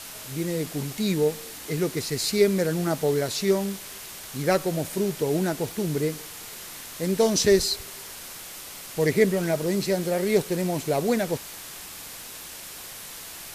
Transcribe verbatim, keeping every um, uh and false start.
viene de cultivo, es lo que se siembra en una población y da como fruto una costumbre. Entonces, por ejemplo, en la provincia de Entre Ríos tenemos la buena costumbre